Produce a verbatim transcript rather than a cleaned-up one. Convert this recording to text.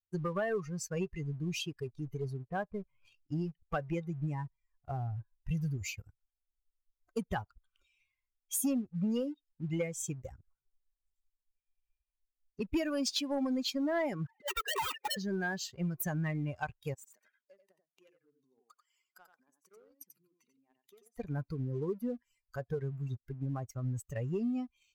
забывая уже свои предыдущие какие-то результаты и победы дня а, предыдущего. Итак, семь дней для себя. И первое, с чего мы начинаем, это же наш эмоциональный оркестр. Это первый блок. Как настроить внутренний оркестр на ту мелодию, которая будет поднимать вам настроение